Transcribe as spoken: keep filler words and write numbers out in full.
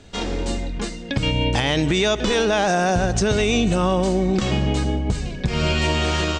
and be a pillar to lean on.